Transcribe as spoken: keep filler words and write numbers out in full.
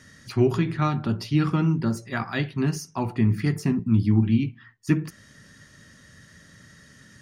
Historiker datieren das Ereignis auf den vierzehnten Juli siebzehnhundertfünfundsiebzig.